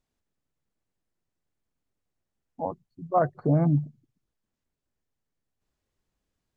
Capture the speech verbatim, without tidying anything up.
Ó, que bacana.